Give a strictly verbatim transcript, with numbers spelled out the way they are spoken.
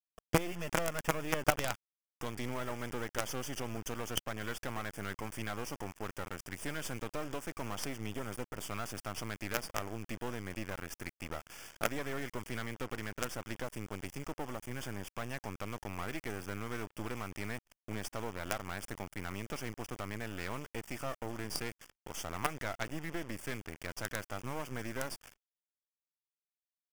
Perimetrada Nacho Rodríguez Tapia. Continúa el aumento de casos y son muchos los españoles que amanecen hoy confinados o con fuertes restricciones. En total, doce coma seis millones de personas están sometidas a algún tipo de medida restrictiva. A día de hoy, el confinamiento perimetral se aplica a cincuenta y cinco poblaciones en España, contando con Madrid, que desde el nueve de octubre mantiene un estado de alarma. Este confinamiento se ha impuesto también en León, Écija, Ourense o Salamanca. Allí vive Vicente, que achaca estas nuevas medidas